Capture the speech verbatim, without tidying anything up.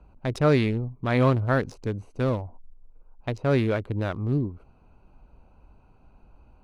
I tell you, my own heart stood still. I tell you, I could not move.